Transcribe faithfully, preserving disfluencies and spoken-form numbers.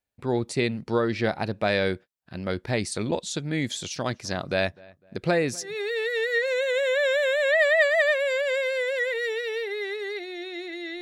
brought in Broja, Adebayo and Maupay. So lots of moves for strikers out there. The players...